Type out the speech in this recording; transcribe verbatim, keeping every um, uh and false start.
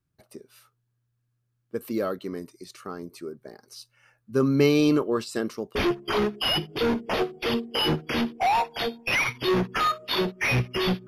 that the argument is trying to advance. The main or central point.